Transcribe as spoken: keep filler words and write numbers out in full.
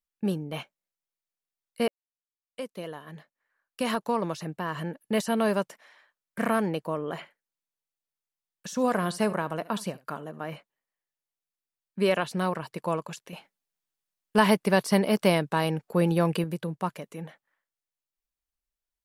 Minne? E- etelään. Kehä kolmosen päähän. Ne sanoivat rannikolle. Suoraan seuraavalle asiakkaalle vai? Vieras naurahti kolkosti. Lähettivät sen eteenpäin kuin jonkin vitun paketin.